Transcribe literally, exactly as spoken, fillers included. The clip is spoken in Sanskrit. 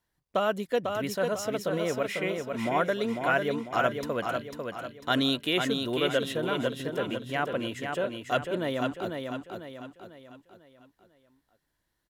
सप्तधिकद्विसहस्रतमे वर्षे मॉडलिंग् कार्यम् आरब्धवती। अनेकेषु दूरदर्शन-दर्शित-विज्ञापनेषु च अभिनयम् अकरोत्।